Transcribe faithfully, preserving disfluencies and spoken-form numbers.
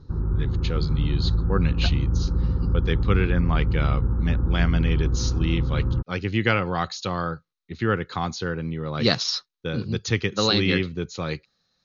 they've chosen to use coordinate sheets, but they put it in like a laminated sleeve. Like, like if you got a rock star, if you were at a concert and you were like, yes, the, mm-hmm. the ticket the sleeve lanyard. That's like